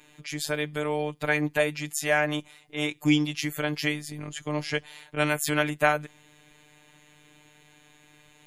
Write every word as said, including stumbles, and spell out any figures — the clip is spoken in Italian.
ci sarebbero trenta egiziani e quindici francesi, non si conosce la nazionalità